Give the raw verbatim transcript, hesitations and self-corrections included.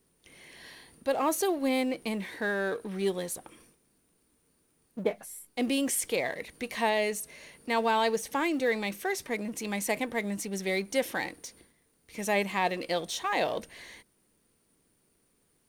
but also win in her realism. Yes. And being scared, because now while I was fine during my first pregnancy, my second pregnancy was very different because I had had an ill child.